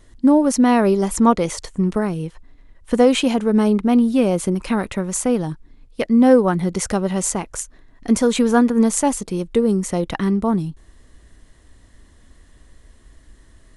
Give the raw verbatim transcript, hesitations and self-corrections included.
Nor was Mary less modest than brave, for though she had remained many years in the character of a sailor, yet no one had discovered her sex until she was under the necessity of doing so to Anne Bonny.